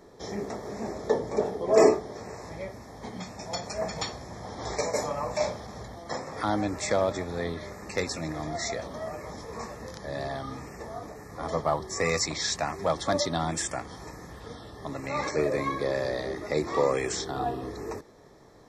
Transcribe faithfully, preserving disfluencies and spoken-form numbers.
I'm in charge of the catering on the ship. Um, I have about thirty staff, well, twenty-nine staff under me, including uh, eight boys and